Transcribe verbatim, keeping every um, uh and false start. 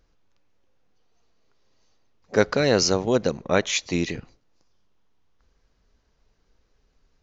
какая заводом а четыре